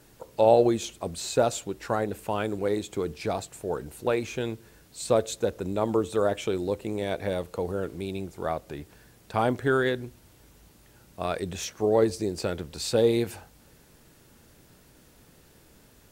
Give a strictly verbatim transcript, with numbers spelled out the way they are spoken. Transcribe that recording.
are always obsessed with trying to find ways to adjust for inflation such that the numbers they're actually looking at have coherent meaning throughout the time period. Uh, it destroys the incentive to save.